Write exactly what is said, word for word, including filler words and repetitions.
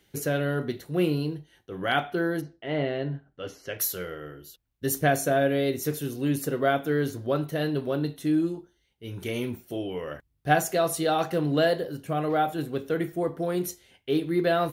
center between the Raptors and the Sixers. This past Saturday, the Sixers lose to the Raptors one ten to one two in Game four. Pascal Siakam led the Toronto Raptors with thirty-four points, eight rebounds,